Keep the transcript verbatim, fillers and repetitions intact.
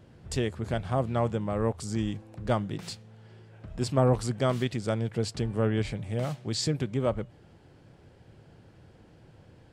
take, we can have now the Maroczy Gambit. This Maroczy Gambit is an interesting variation here. We seem to give up a